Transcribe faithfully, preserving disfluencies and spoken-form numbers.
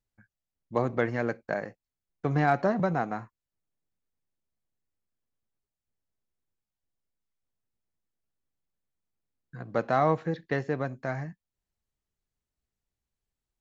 बहुत बढ़िया लगता है। तुम्हें आता है बनाना? बताओ फिर कैसे बनता है।